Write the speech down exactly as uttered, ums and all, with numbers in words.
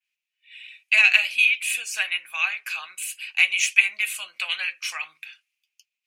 Er erhielt für seinen Wahlkampf eine Spende von Donald Trump.